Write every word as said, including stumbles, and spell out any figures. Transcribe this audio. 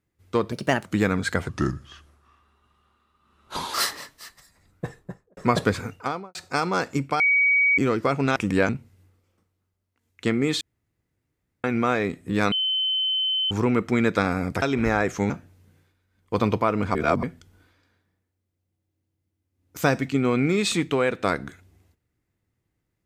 τότε εκεί πέρα που πηγαίναμε στις καφετέρειες. Μας πέσανε. Άμα, άμα υπά... υπάρχουν άθλια και εμείς για να βρούμε που είναι τα, τα άλλη με iPhone όταν το πάρουμε χαμηλά, θα επικοινωνήσει το AirTag